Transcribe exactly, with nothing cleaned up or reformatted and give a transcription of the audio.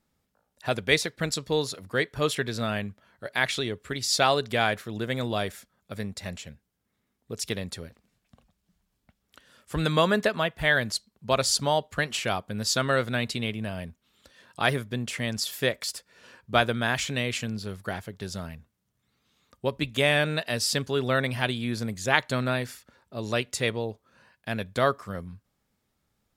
How the Basic Principles of Great Poster Design are actually a pretty solid guide for living a life of intention. Let's get into it. From the moment that my parents bought a small print shop in the summer of nineteen eighty-nine, I have been transfixed by the machinations of graphic design. What began as simply learning how to use an X-Acto knife, a light table, and a darkroom